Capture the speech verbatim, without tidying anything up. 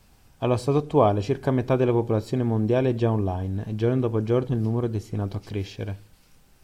Allo stato attuale, circa metà della popolazione mondiale è già online e giorno dopo giorno il numero è destinato a crescere.